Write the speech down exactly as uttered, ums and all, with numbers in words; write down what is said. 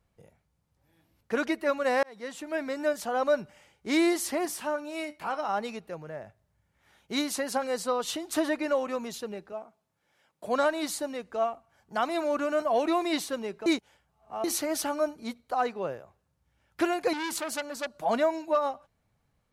예. 그렇기 때문에 예수님을 믿는 사람은 이 세상이 다가 아니기 때문에, 이 세상에서 신체적인 어려움이 있습니까? 고난이 있습니까? 남이 모르는 어려움이 있습니까? 이, 이 세상은 있다 이거예요. 그러니까 이 세상에서 번영과